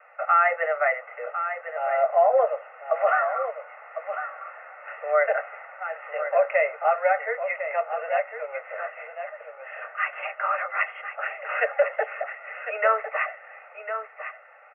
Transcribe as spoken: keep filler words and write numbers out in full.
I've been invited to. I've been invited. Uh, all of them. All of them. Florida. Okay, on record, you can come to the next one with us. I can't go to Russia. He knows that. He knows that.